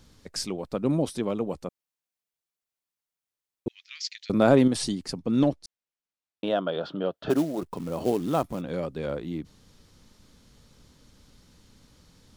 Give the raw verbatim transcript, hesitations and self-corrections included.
låtar, då måste det vara låtar. Det här är musik som på något sätt är mig, som jag tror kommer att hålla på en öde i